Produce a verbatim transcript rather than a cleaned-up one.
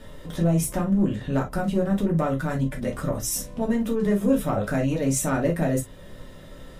La Istanbul, la campionatul balcanic de cross. Momentul de vârf al carierei sale, care